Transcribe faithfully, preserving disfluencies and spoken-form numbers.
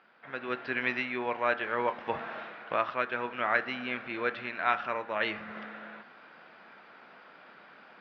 أحمد والترمذي والراجع وقفه، وأخرجه ابن عدي في وجه آخر ضعيف.